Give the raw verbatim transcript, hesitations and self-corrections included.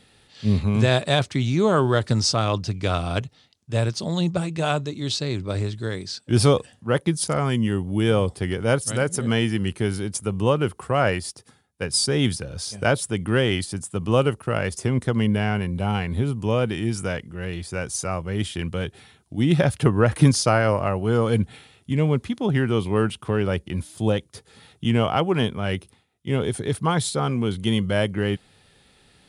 Mm-hmm. That after you are reconciled to God, that it's only by God that you're saved, by His grace. So reconciling your will to God, that's, right? that's amazing, because it's the blood of Christ that saves us. Yeah. That's the grace. It's the blood of Christ, Him coming down and dying. His blood is that grace, that salvation. But we have to reconcile our will. And, you know, when people hear those words, Corey, like inflict, you know, I wouldn't like, you know, if, if my son was getting bad grades,